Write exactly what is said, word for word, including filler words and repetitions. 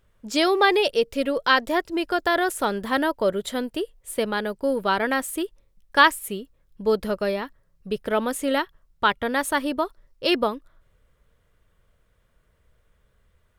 ଯେଉଁମାନେ ଏଥିରୁ ଆଧ୍ୟାତ୍ମିକତାର ସନ୍ଧାନ କରୁଛନ୍ତି, ସେମାନଙ୍କୁ ବାରଣାସୀ, କାଶୀ, ବୋଧଗୟା, ବିକ୍ରମଶିଳା, ପାଟନା ସାହିବ ଏବଂ